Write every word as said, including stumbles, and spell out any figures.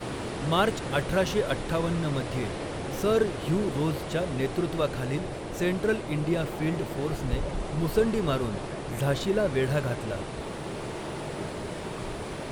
मार्च अठराशे अठ्ठावन्न मध्ये सर ह्यू रोजच्या नेतृत्वाखालील सेंट्रल इंडिया फील्ड फोर्सने मुसंडी मारून झाशीला वेढा घातला.